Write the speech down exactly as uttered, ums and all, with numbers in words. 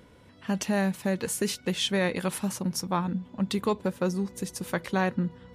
Hatter fällt es sichtlich schwer, ihre Fassung zu wahren, und die Gruppe versucht, sich zu verkleiden,